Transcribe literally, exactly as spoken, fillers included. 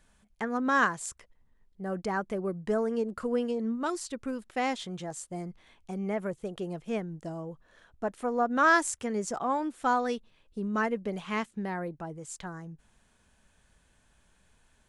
and La Masque. No doubt they were billing and cooing in most approved fashion just then, and never thinking of him, though. But for La Masque and his own folly, he might have been half married by this time.